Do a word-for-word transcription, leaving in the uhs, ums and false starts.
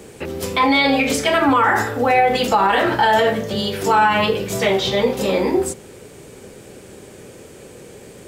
And then you're just gonna mark where the bottom of the fly extension ends.